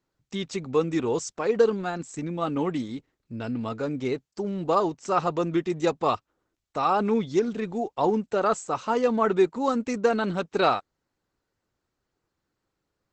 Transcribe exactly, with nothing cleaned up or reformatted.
ಇತ್ತೀಚಿಗ್ ಬಂದಿರೋ spider man cinema ನೋಡಿ ನನ್ ಮಗಂಗೆ ತುಂಬಾ ಉತ್ಸಾಹ ಬಂದ್ಬಿಟಿದ್ಯಪ್ಪ. ತಾನೂ ಎಲ್ರಿಗೂ ಅವ್ನ್ ಥರ ಸಹಾಯ ಮಾಡ್ಬೇಕು ಅಂತಿದ್ದ ನನ್ ಹತ್ರ.